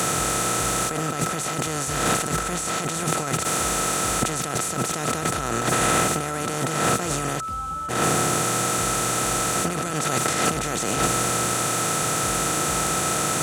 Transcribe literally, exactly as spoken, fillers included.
Written by Chris Hedges for the Chris Hedges Report, hedges dot substack dot com. Narrated by Eunice. New Brunswick, New Jersey.